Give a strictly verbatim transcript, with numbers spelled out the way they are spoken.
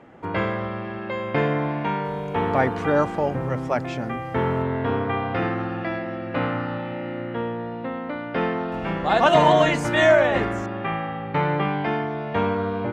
By prayerful reflection. By the Holy Spirit.